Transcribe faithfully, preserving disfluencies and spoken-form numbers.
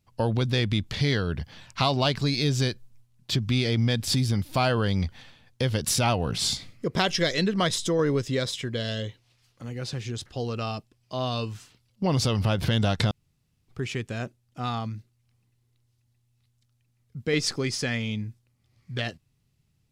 or would they be paired? How likely is it to be a mid-season firing if it sours? Yo, Patrick, I ended my story with yesterday, and I guess I should just pull it up, of ten seventy-five fan dot com. Appreciate that. Um, basically saying that